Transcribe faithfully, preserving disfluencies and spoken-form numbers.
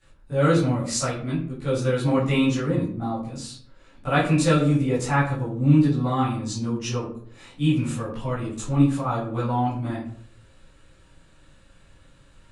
There is more excitement because there's more danger in it, Malchus. But I can tell you the attack of a wounded lion is no joke, even for a party of twenty-five well-armed men.